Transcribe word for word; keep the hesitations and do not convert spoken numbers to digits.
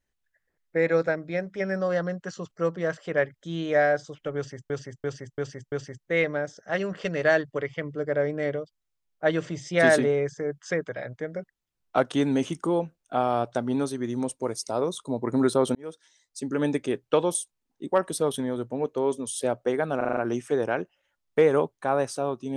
pero también tienen obviamente sus propias jerarquías, sus propios sis- sis- sis- sis- sis- sis- sistemas. Hay un general, por ejemplo, de carabineros, hay Sí, sí. oficiales, etcétera, ¿entiendes? Aquí en México ah, también nos dividimos por estados, como por ejemplo Estados Unidos, simplemente que todos, igual que Estados Unidos, supongo, todos nos, se apegan a la ley federal, pero cada estado tiene